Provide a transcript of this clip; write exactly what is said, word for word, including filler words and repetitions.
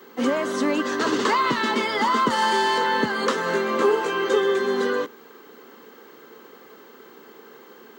History, I'm bad in love. Ooh, ooh.